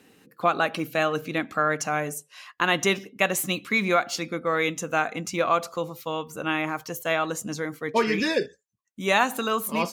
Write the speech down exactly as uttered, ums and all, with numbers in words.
quite likely fail if you don't prioritize. And I did get a sneak preview, actually, Gregory, into that, into your article for Forbes. And I have to say our listeners are in for a treat. Oh, you did? Yes, a little sneak awesome.